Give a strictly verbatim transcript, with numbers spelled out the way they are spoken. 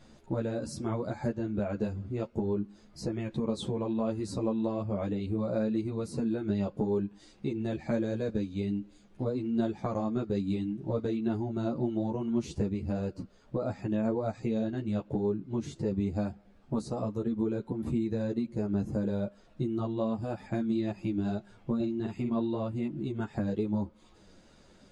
ولا أسمع أحدا بعده يقول سمعت رسول الله صلى الله عليه وآله وسلم يقول إن الحلال بين وإن الحرام بين وبينهما أمور مشتبهات، وأحيانا يقول مشتبهة. وسأضرب لكم في ذلك مثلا، إن الله حمي حمى، وإن حمى الله محارمه.